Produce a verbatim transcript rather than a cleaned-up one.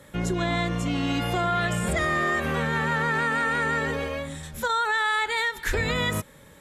twenty-four seven for Art of Christmas.